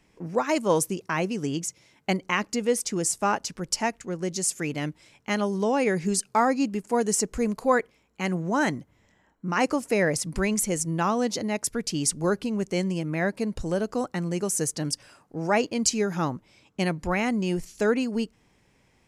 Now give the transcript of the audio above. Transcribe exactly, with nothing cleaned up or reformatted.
rivals the Ivy Leagues, an activist who has fought to protect religious freedom, and a lawyer who's argued before the Supreme Court and won. Michael Farris brings his knowledge and expertise working within the American political and legal systems right into your home in a brand new thirty-week